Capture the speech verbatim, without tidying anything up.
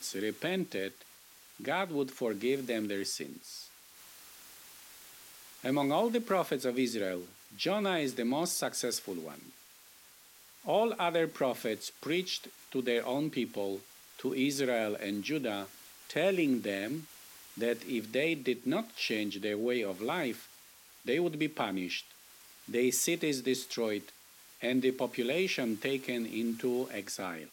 repented, God would forgive them their sins. Among all the prophets of Israel, Jonah is the most successful one. All other prophets preached to their own people, to Israel and Judah, telling them that if they did not change their way of life, they would be punished, their cities destroyed, and the population taken into exile.